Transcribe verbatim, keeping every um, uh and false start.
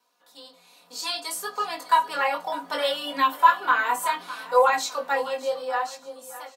Aqui. Gente, esse suplemento capilar eu comprei na farmácia. Eu acho que eu paguei dele, eu acho que